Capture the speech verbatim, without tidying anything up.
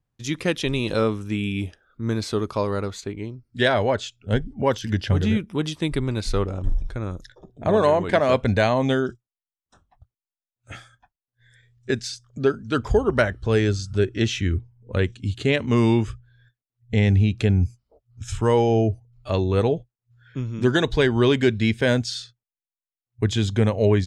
Did you catch any of the Minnesota Colorado State game? Yeah, I watched. I watched a good chunk what'd of you, it. What'd you think of Minnesota? I'm kind of. I don't know. I'm kind of up and down. They're. It's their their quarterback play is the issue. Like he can't move, and he can throw a little. Mm-hmm. They're going to play really good defense, which is going to always